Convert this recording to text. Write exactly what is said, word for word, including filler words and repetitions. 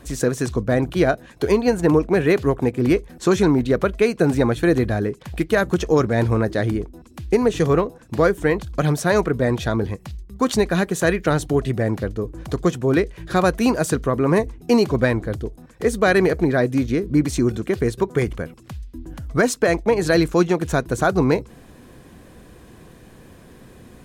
Taxi services को ban किया तो इंडियंस ने मुल्क में रेप रोकने के लिए सोशल मीडिया पर कई तंजिया मशवरे दे डाले कि क्या कुछ और बैन होना चाहिए। इनमें शोहरों, बॉयफ्रेंड्स और हमसायों पर बैन शामिल हैं। कुछ ने कहा कि सारी ट्रांसपोर्ट ही बैन कर दो, तो कुछ बोले खवातीन असल प्रॉब्लम है, इन्हीं को बैन कर दो। इस बारे में अपनी राय दीजिए बीबीसी उर्दू के फेसबुक पेज पर। वेस्ट बैंक में इजरायली फौजियों के साथ तसादुम में